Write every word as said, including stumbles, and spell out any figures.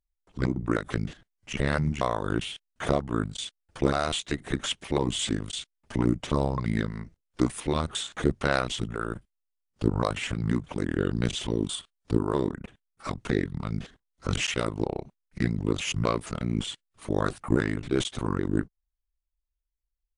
lubricant, jam jars, cupboards, plastic explosives, plutonium, the flux capacitor, the Russian nuclear missiles, the road, a pavement, a shovel, English muffins, fourth grade history.